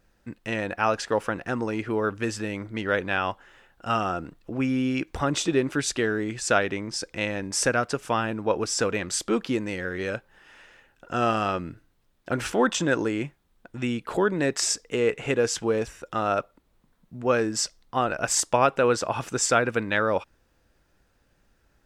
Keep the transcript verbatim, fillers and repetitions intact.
and Alex's girlfriend Emily, who are visiting me right now, um, we punched it in for scary sightings and set out to find what was so damn spooky in the area. Um, unfortunately, the coordinates it hit us with uh, was on a spot that was off the side of a narrow